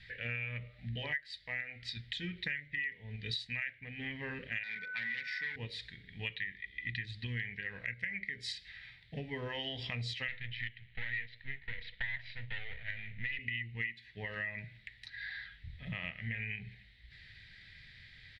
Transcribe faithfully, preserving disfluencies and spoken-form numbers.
Uh, Black spent two tempi on this knight maneuver, and I'm not sure what's what it, it is doing there. I think it's overall Han's strategy to play as quickly as possible and maybe wait for, um, uh, I mean,